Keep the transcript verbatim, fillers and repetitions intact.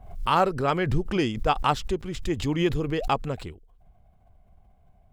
আর গ্রামে ঢুকলেই তা আষ্টেপৃষ্ঠে জড়িয়ে ধরবে আপনাকেও